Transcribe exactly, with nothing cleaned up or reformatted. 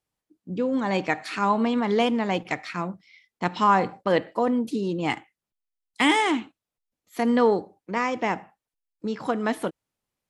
ยุ่งอะไรกับเขาไม่มาเล่นอะไรกับเขาแต่พอเปิดก้นทีเนี่ยอ่าสนุกได้แบบมีคนมาสน